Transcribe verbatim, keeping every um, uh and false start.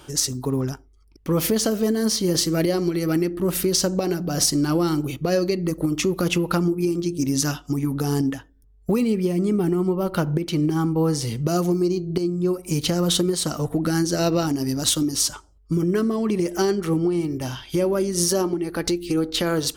Seggolola. Professor Venansius Balyamuleba ne Professor Barnabas Nawangwe bayogedde ku nkyukakyuka mu byenjigiriza mu Uganda. Winnie Byanyima n'omubaka Betty Nambooze bavumiridde nnyo ekyabasomesa okuganza abaana be basomesa. Munnamawulire Andrew Mwenda yawayizzaamu ne Katikkiro Charles